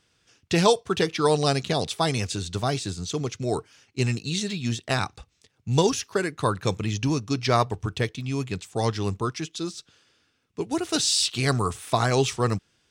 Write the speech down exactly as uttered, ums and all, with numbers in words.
To help protect your online accounts, finances, devices, and so much more in an easy-to-use app, most credit card companies do a good job of protecting you against fraudulent purchases. But what if a scammer files for an